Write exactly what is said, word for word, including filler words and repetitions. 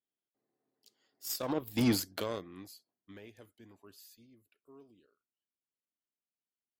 Some of these guns may have been received earlier.